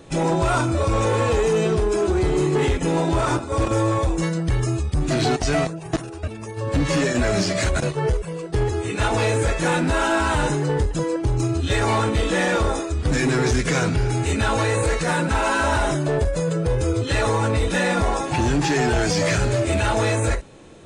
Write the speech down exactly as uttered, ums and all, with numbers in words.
Mpya inawezekana. Inawezekana. Leo ni leo. Na inawezekana. Inawezekana. Leo ni leo. Mpya inawezekana. Inawezekana.